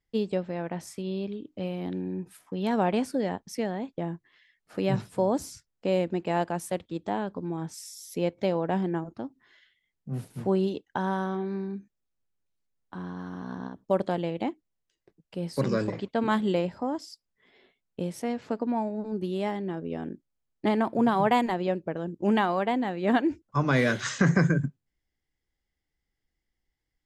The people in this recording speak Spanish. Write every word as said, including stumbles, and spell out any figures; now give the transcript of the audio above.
Y yo fui a Brasil, en- fui a varias ciudad- ciudades ya. Fui a Ujú, Foz, que me queda acá cerquita, como a siete horas en auto. ujú. Fui a, mm, a Porto Alegre, que es Por un dale. poquito más lejos. Ese fue como un día en avión. No, no, una hora en avión, perdón. Una hora en avión. Oh my God.